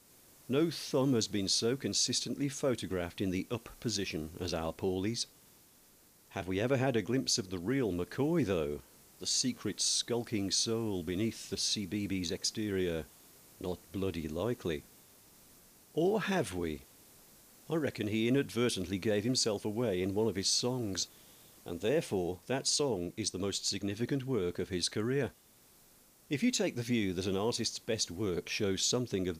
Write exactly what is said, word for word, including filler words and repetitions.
No thumb has been so consistently photographed in the up position as our Paulies. Have we ever had a glimpse of the real McCoy though? The secret skulking soul beneath the C B B B's exterior? Not bloody likely. Or have we? I reckon he inadvertently gave himself away in one of his songs, and therefore that song is the most significant work of his career. If you take the view that an artist's best work shows something of